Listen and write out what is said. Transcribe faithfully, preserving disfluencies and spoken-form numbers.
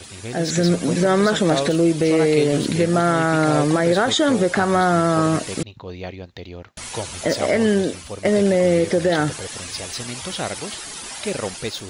אז זה ממש ממש תלוי במה אירע שם וכמה... אין, אין, אתה יודע...